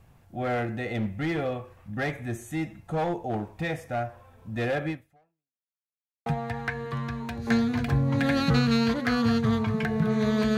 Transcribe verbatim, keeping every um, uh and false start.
where the embryo breaks the seed coat or testa, the rabbit